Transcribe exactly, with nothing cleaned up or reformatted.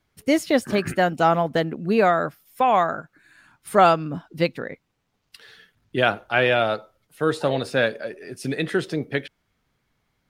If this just takes down Donald, then we are far from victory. Yeah, I uh, first I want to say it's an interesting picture.